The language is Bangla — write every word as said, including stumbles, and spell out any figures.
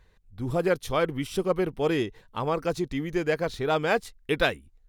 দু'হাজার ছয়ের বিশ্বকাপের পরে আমার কাছে টিভিতে দেখা সেরা ম্যাচ এটাই।